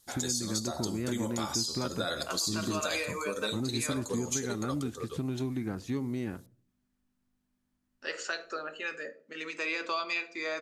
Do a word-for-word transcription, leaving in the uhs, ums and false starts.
Adesso stato un primo passo per dare la possibilità ai concorrenti a conocer el propio es que esto no es obligación mía. Exacto, imagínate, me limitaría toda mi actividad